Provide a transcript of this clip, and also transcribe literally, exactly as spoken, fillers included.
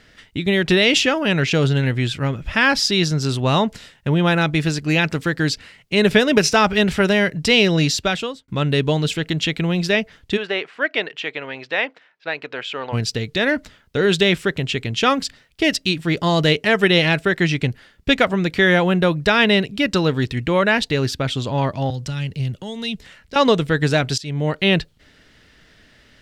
You can hear today's show and our shows and interviews from past seasons as well. And we might not be physically at the Frickers in Findlay, but stop in for their daily specials. Monday, boneless frickin' chicken wings day. Tuesday, frickin' chicken wings day. Tonight, get their sirloin steak dinner. Thursday, frickin' chicken chunks. Kids eat free all day, every day at Frickers. You can pick up from the carryout window, dine in, get delivery through DoorDash. Daily specials are all dine in only. Download the Frickers app to see more and